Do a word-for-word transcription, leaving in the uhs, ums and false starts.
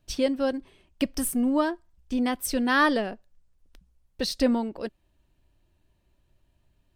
akzeptieren würden, gibt es nur die nationale Bestimmung und